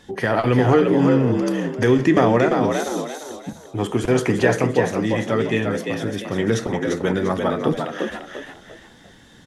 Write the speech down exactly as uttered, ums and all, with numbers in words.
Que a, a lo mejor um, de última hora los, los cruceros que ya están por salir y todavía tienen espacios disponibles como que los venden más baratos.